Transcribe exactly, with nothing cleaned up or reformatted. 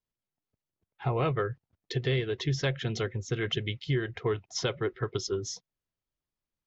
However, today the two sections are considered to be geared toward separate purposes.